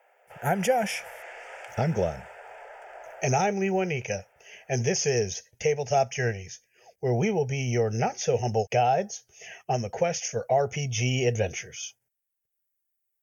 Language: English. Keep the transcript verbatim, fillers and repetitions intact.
I'm Josh. I'm Glenn. And I'm Lee Wanika. And this is Tabletop Journeys, where we will be your not-so-humble guides on the quest for R P G adventures.